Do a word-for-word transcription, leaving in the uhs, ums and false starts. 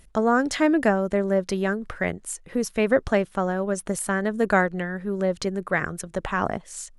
A long time ago there lived a young prince whose favorite playfellow was the son of the gardener who lived in the grounds of the palace.